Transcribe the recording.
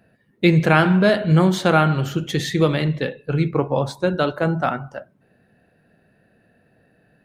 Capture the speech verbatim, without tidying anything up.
Entrambe non saranno successivamente riproposte dal cantante.